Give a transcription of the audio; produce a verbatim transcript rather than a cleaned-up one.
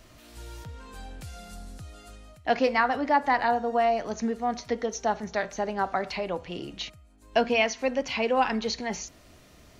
Okay, now that we got that out of the way, let's move on to the good stuff and start setting up our title page. Okay, as for the title, I'm just going to